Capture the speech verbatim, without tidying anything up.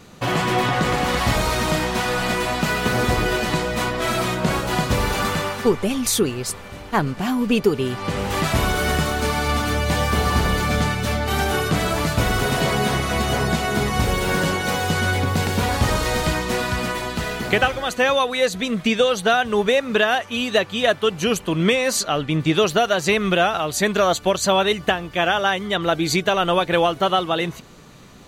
Hotel Suís, amb Pau Vituri. Què tal, com esteu? Avui és vint-i-dos de novembre i d'aquí a tot just un mes, el vint-i-dos de desembre, el Centre d'Esports Sabadell tancarà l'any amb la visita a la nova Creu Alta del València